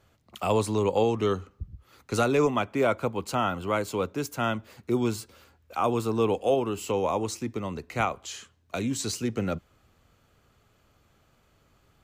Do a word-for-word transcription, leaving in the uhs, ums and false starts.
I was a little older because I lived with my tia a couple times, right? So at this time, it was I was a little older, so I was sleeping on the couch. I used to sleep in the